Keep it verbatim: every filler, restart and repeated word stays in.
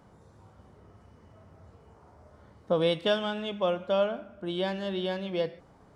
તો વેચાણમાલની પડતર પ્રિયા અને રિયાની